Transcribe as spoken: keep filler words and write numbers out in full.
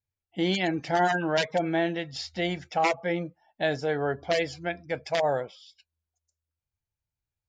He in turn recommended Steve Topping as a replacement guitarist.